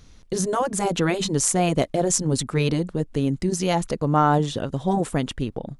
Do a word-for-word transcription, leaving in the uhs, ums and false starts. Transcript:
It is no exaggeration to say that Edison was greeted with the enthusiastic homage of the whole French people.